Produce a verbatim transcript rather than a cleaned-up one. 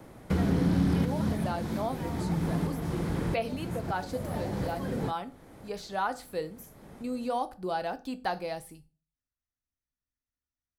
ਦੋ ਹਜ਼ਾਰ ਨੌ ਵਿੱਚ ਉਸਦੀ ਪਹਿਲੀ ਪ੍ਰਕਾਸ਼ਿਤ ਫ਼ਿਲਮ ਦਾ ਨਿਰਮਾਣ ਯਸ਼ਰਾਜ ਫਿਲਮਜ਼, ਨਿਊਯਾਰਕ ਦੁਆਰਾ ਕੀਤਾ ਗਿਆ ਸੀ।